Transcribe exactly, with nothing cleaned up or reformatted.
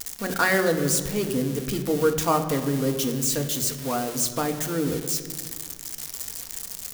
When Ireland was pagan, the people were taught their religion, such as it was, by Druids.